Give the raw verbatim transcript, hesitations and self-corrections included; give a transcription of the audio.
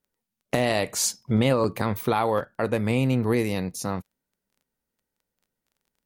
Eggs, milk, and flour are the main ingredients.